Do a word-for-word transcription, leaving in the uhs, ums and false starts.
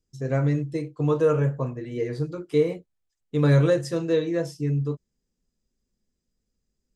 Sinceramente, ¿cómo te lo respondería? Yo siento que mi mayor lección de vida siento